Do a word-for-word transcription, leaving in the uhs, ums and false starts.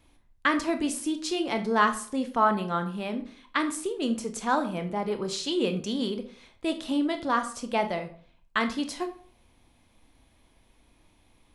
and her beseeching and lastly fawning on him, and seeming to tell him that it was she indeed, they came at last together, and he took